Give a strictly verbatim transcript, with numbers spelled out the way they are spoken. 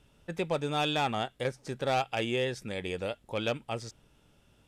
രണ്ടായിരത്തി പതിനാലിലാണ് S Chithra I A S നേടിയത്. കൊല്ലം assistant